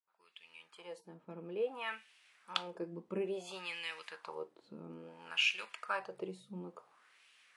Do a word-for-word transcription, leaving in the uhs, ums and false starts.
Какое-то у нее интересное оформление. Как бы прорезиненная вот эта вот нашлепка, этот рисунок.